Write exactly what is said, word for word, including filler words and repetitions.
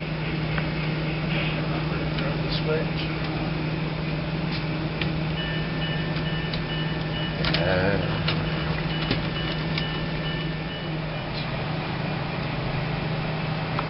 This way. And